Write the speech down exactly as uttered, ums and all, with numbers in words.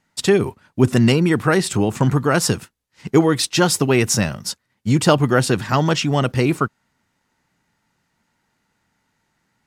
too, with the Name Your Price tool from Progressive. It works just the way it sounds. You tell Progressive how much you want to pay for